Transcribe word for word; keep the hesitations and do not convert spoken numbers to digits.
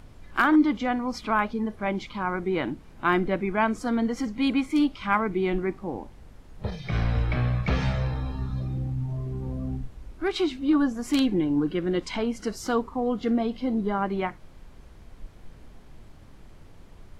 and a general strike in the French Caribbean. I'm Debbie Ransom, and this is B B C Caribbean Report. British viewers this evening were given a taste of so-called Jamaican yardie